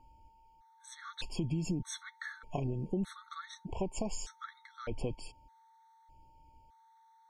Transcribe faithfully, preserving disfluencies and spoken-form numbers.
Sie hat zu diesem Zweck einen umfangreichen Prozess eingeleitet.